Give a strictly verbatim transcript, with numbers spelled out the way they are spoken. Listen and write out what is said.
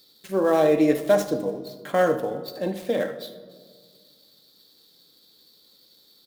a variety of festivals, carnivals, and fairs.